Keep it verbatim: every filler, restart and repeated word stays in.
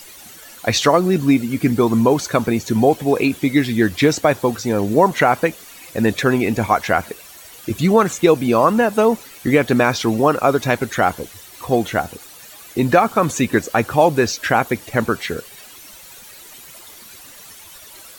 I strongly believe that you can build most companies to multiple eight figures a year just by focusing on warm traffic and then turning it into hot traffic. If you want to scale beyond that though, you're going to have to master one other type of traffic, cold traffic. In Dot Com Secrets, I call this traffic temperature.